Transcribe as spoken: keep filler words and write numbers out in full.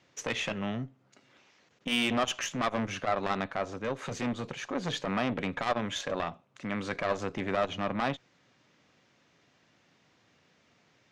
PlayStation um. E nós costumávamos jogar lá na casa dele, fazíamos outras coisas também, brincávamos, sei lá, tínhamos aquelas atividades normais.